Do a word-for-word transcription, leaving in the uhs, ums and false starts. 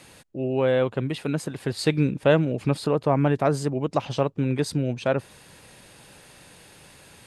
و- وكان بيشفي الناس اللي في السجن، فاهم؟ وفي نفس الوقت هو عمال يتعذب وبيطلع حشرات من جسمه ومش عارف.